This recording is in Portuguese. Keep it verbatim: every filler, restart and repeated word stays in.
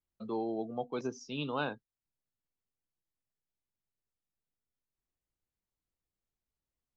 ou alguma coisa assim, não é?